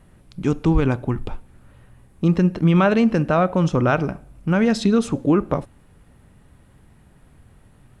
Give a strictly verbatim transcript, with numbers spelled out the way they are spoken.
Yo tuve la culpa. Intent- mi madre intentaba consolarla. No había sido su culpa.